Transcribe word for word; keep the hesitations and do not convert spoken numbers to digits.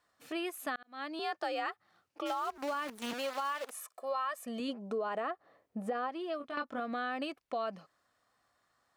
Fridge सामान्यतया club वा जिम्मेवार स्क्वास लिगद्वारा जारी एउटा प्रमाणित पद हो।